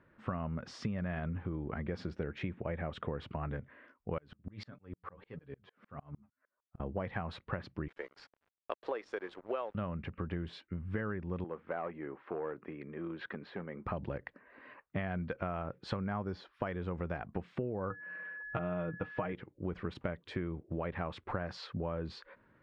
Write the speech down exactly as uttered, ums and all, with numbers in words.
from C N N, who I guess is their chief White House correspondent, was recently prohibited from uh, White House press briefings, a place that is well known to produce very little of value for the news-consuming public. And uh, so now this fight is over that. Before, uh, the fight with respect to White House press was